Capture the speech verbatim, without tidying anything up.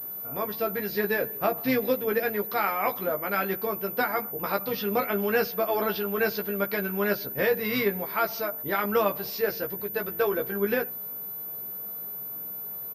ما مش طالبين الزيادات، هابطين غدوه لان يوقع عقله معناها اللي كونت نتاعهم وما حطوش المراه المناسبه او الرجل المناسب في المكان المناسب. هذه هي المحاسه يعملوها في السياسه، في كتاب الدوله، في الولايات.